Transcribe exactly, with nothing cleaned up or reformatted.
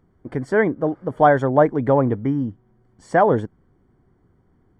considering the, the Flyers are likely going to be sellers,